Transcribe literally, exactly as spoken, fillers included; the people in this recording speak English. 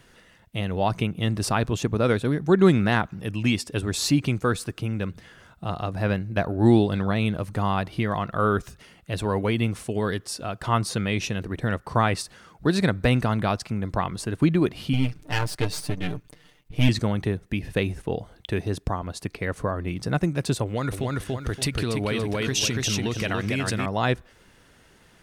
and walking in discipleship with others. So we're doing that, at least, as we're seeking first the kingdom uh, of heaven, that rule and reign of God here on earth, as we're waiting for its uh, consummation at the return of Christ. We're just going to bank on God's kingdom promise, that if we do what He asks us to do, He's going to be faithful to His promise to care for our needs. And I think that's just a wonderful, wonderful, wonderful particular, particular way that the Christian, Christian can look can at our look needs at our in our life.